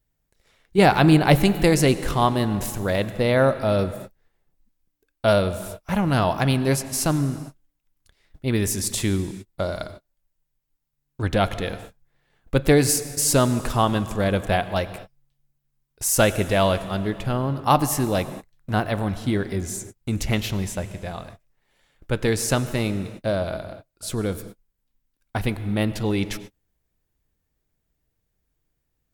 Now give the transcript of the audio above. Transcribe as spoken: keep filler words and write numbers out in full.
Yeah, I mean, I think there's a common thread there of, of I don't know. I mean, there's some, maybe this is too uh, reductive, but there's some common thread of that, like, psychedelic undertone. Obviously, like, not everyone here is intentionally psychedelic, but there's something uh, sort of, I think, mentally... Tr-